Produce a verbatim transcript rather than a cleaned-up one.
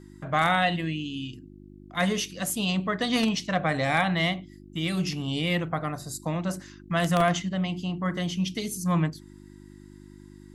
trabalho e a gente, assim, é importante a gente trabalhar, né? Ter o dinheiro, pagar nossas contas, mas eu acho também que é importante a gente ter esses momentos